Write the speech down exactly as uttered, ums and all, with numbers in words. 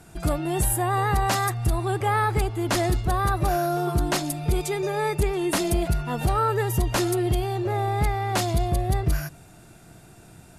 Comme ça, ton regard et tes belles paroles que tu me disais avant ne sont plus les mêmes.